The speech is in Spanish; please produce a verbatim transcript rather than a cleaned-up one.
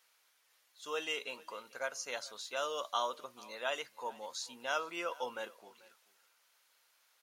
Suele encontrarse asociado a otros minerales como cinabrio o mercurio.